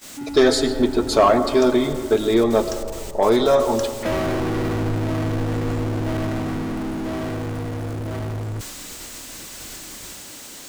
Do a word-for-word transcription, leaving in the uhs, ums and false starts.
der sich mit der Zahlentheorie bei Leonhard Euler und